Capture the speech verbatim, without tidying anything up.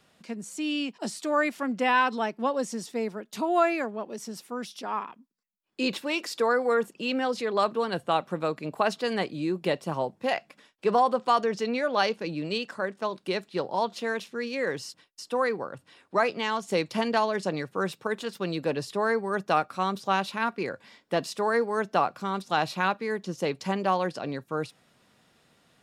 can see a story from Dad, like what was his favorite toy or what was his first job. Each week, Storyworth emails your loved one a thought-provoking question that you get to help pick. Give all the fathers in your life a unique, heartfelt gift you'll all cherish for years. Storyworth. Right now, save ten dollars on your first purchase when you go to storyworth.com slash happier. That's storyworth.com slash happier to save ten dollars on your first